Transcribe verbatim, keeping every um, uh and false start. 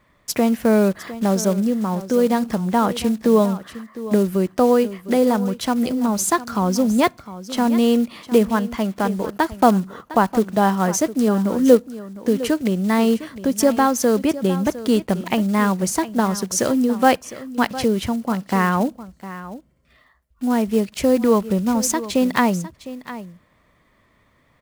Stranger, nó giống như máu tươi đang thấm đỏ trên tường. Đối với tôi, đây là một trong những màu sắc khó dùng nhất, cho nên để hoàn thành toàn bộ tác phẩm, quả thực đòi hỏi rất nhiều nỗ lực. Từ trước đến nay, tôi chưa bao giờ biết đến bất kỳ tấm ảnh nào với sắc đỏ rực rỡ như vậy, ngoại trừ trong quảng cáo. Ngoài việc chơi đùa với màu sắc trên ảnh,